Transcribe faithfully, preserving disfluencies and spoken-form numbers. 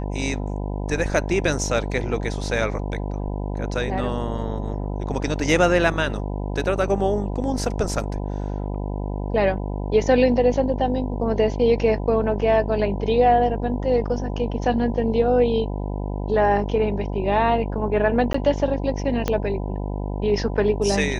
y te deja a ti pensar qué es lo que sucede al respecto, ¿cachai? Claro. No, como que no te lleva de la mano, te trata como un, como un ser pensante. Claro, y eso es lo interesante también, como te decía yo, que después uno queda con la intriga de repente de cosas que quizás no entendió y las quiere investigar, es como que realmente te hace reflexionar la película y sus películas. Sí,